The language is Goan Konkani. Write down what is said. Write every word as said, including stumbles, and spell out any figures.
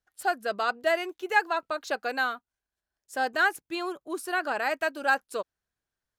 मात्सो जबाबदारेन कित्याक वागपाक शकना? सदांच पिवन उसरां घरा येता तूं रातचो.